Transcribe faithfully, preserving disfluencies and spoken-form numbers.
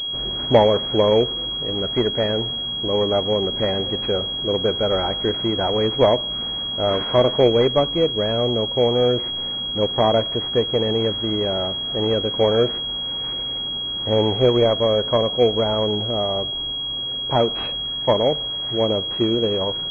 smaller flow in the feeder pan, lower level in the pan, get you a little bit better accuracy that way as well. Uh, conical weigh bucket, round, no corners, no product to stick in any of the uh, any of the corners. And here we have our conical round uh, pouch funnel, one of two. They all